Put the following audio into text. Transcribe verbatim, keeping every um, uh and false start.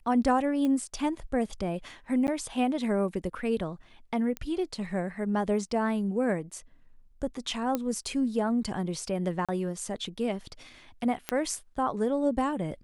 On Dotterine's tenth birthday, her nurse handed her over the cradle and repeated to her her mother's dying words. But the child was too young to understand the value of such a gift, and at first thought little about it.